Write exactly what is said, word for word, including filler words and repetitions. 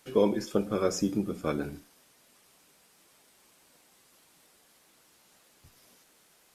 Der Kirschbaum ist von Parasiten befallen.